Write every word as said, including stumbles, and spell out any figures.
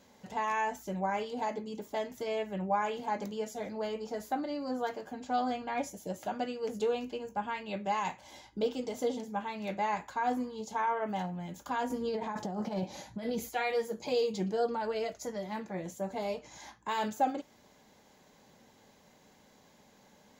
past and why you had to be defensive and why you had to be a certain way, because somebody was like a controlling narcissist. Somebody was doing things behind your back, making decisions behind your back, causing you tower moments, causing you to have to, okay, let me start as a page and build my way up to the empress, okay? Um, somebody